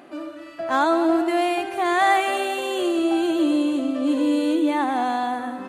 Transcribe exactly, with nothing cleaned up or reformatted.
အောင်တွေခိုင်ရ